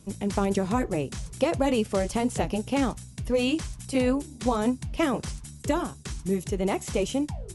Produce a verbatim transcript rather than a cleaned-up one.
and find your heart rate. Get ready for a ten second count. Three, two, one, count. Stop. Move to the next station.